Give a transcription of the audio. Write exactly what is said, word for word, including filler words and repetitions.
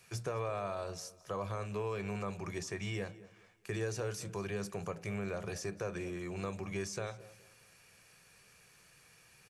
Estabas trabajando en una hamburguesería. Quería saber si podrías compartirme la receta de una hamburguesa